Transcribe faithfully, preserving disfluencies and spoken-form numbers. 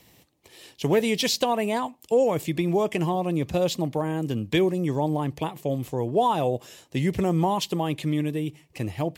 So whether you're just starting out or if you've been working hard on your personal brand and building your online platform for a while, the Youpreneur Mastermind community can help